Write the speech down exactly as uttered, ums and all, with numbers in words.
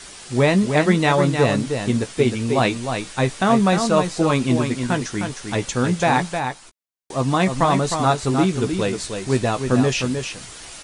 When, when every now and then, then, in the fading light, light I found I myself, myself going into the country, country I turned, I turned back, back of my of promise, my promise not to leave the place, place without, without permission. permission.